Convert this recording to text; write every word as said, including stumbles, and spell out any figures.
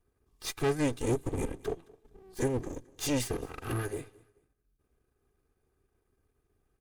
近づいてよく見ると全部小さな穴で